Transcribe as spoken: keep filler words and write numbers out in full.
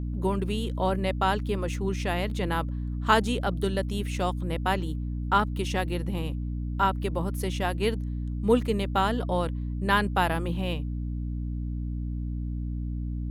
गोंडवी और नेपाल के मशहूर शायर जनाब हाजी अब्दुल लतीफ़ शौक़ नेपाली आपके शागिर्द हैं। आपके बहुत से शागिर्द मुल्क नेपाल और नानपारा में हैं।